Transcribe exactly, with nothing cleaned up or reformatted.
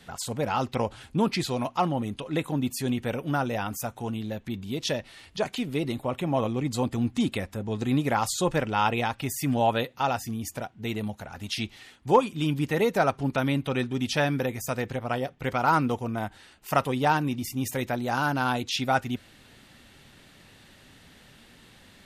Basso. Peraltro non ci sono al momento le condizioni per un'alleanza con il P D e c'è già chi vede in qualche modo all'orizzonte un ticket Boldrini-Grasso per l'area che si muove alla sinistra dei democratici. Voi li inviterete all'appuntamento del due dicembre che state prepara- preparando con Fratoianni di Sinistra Italiana e Civati di